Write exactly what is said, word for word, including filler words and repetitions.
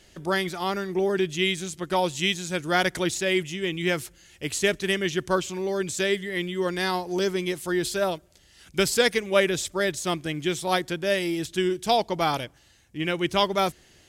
It brings honor and glory to Jesus because Jesus has radically saved you and you have accepted Him as your personal Lord and Savior and you are now living it for yourself. The second way to spread something just like today is to talk about it. You know, we talk about